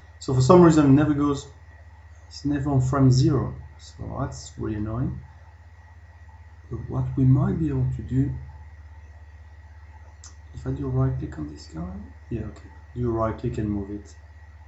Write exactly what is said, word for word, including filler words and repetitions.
So for some reason it never goes, it's never on frame zero. So that's really annoying. But what we might be able to do, if I do a right click on this guy, yeah, okay, do a right click and move it.